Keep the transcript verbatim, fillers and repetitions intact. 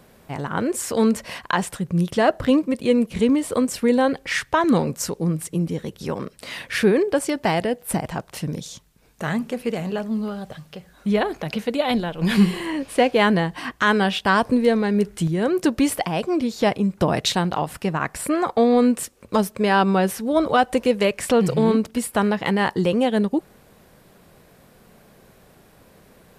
Lanz und Astrid Miegler bringt mit ihren Krimis und Thrillern Spannung zu uns in die Region. Schön, dass ihr beide Zeit habt für mich. Danke für die Einladung, Nora, danke. Ja, danke für die Einladung. Sehr gerne. Anna, starten wir mal mit dir. Du bist eigentlich ja in Deutschland aufgewachsen und hast mehrmals Wohnorte gewechselt mhm. und bist dann nach einer längeren Rückkehr